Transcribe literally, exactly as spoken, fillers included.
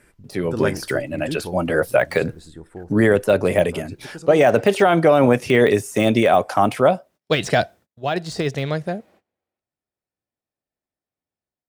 to a bling strain, and I just wonder if that could rear its ugly head again. But yeah, the pitcher I'm going with here is Sandy Alcantara. Wait, Scott, why did you say his name like that?